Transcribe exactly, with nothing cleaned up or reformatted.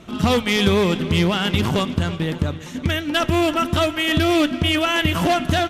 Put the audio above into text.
قومي لود میوانی خۆم تەم بێکەم من نەبوومە قومی لود میوانی خۆم تەم